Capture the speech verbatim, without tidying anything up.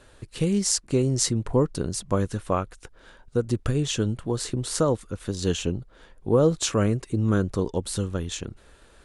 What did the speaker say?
The case gains importance by the fact that the patient was himself a physician, well trained in mental observation.